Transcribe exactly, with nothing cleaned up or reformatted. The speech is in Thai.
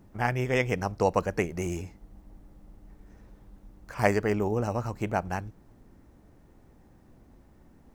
แม่นี่ก็ยังเห็นทำตัวปกติดีใครจะไปรู้ล่ะว่าเขาคิดแบบนั้น